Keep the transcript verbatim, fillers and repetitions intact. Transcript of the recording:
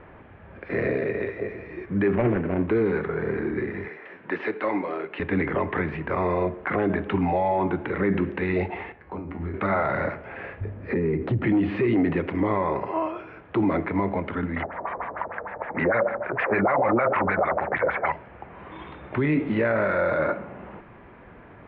Et devant la grandeur de cet homme qui était le grand président, craint de tout le monde, redouté, qu'on ne pouvait pas, et qui punissait immédiatement tout manquement contre lui. C'est là où on l'a trouvé dans la population. Puis il y a